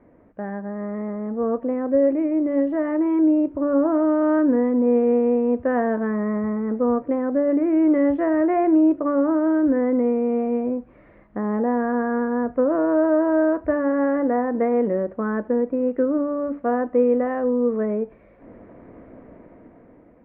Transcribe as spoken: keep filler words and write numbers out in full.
Par un beau clair de lune, j'allais m'y promener. Par un beau clair de lune, j'allais m'y promener. À la porte, à la belle, trois petits coups frappés la ouvraient.